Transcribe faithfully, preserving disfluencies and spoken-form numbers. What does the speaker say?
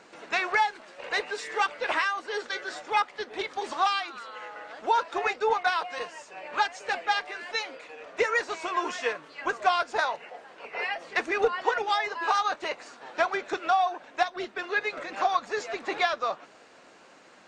They rent. They've destructed houses. They've destructed people's lives. What can we do about this? Let's step back and think. There is a solution with God's help. If we would put away the politics, then we could know that we've been living and coexisting together.